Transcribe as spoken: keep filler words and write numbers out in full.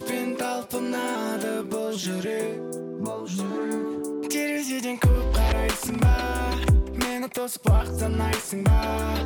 Мен талпынады бұл жүрек. Терезеден көп қарайсың ба, мені тосып уақыт санайсың ба?